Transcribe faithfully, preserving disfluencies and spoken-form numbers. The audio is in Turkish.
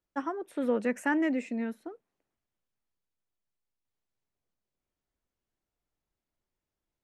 Daha mutsuz olacak. Sen ne düşünüyorsun?